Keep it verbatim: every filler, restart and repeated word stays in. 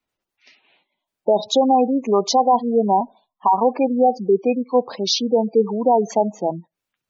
Pertsonairik lotsagarriena harrokeriaz beteriko presidente hura izan zen.